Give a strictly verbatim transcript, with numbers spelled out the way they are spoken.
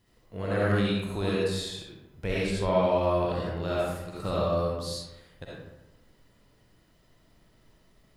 whenever he quit baseball and left the Cubs,